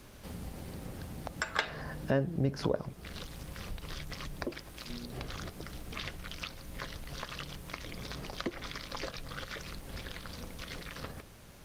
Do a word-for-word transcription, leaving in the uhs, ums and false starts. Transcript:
and mix well.